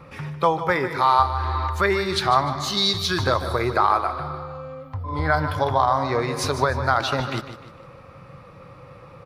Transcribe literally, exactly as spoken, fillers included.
都被他非常机智地回答了。弥兰陀王有一次问那仙比